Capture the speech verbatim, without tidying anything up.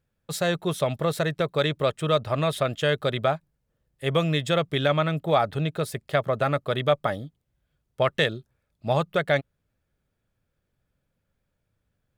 ବ୍ୟବସାୟକୁ ସମ୍ପ୍ରସାରିତ କରି ପ୍ରଚୁର ଧନ ସଞ୍ଚୟ କରିବା ଏବଂ ନିଜର ପିଲାମାନଙ୍କୁ ଆଧୁନିକ ଶିକ୍ଷା ପ୍ରଦାନ କରିବା ପାଇଁ ପଟେଲ୍ ମହତ୍ୱାକାଂକ୍ଷୀ ।